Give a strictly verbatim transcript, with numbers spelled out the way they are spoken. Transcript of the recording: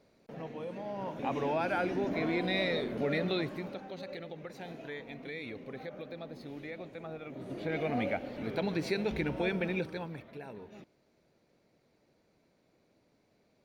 No podemos aprobar algo que viene poniendo distintas cosas que no conversan entre, entre ellos. Por ejemplo, temas de seguridad con temas de reconstrucción económica. Lo que estamos diciendo es que no pueden venir los temas mezclados.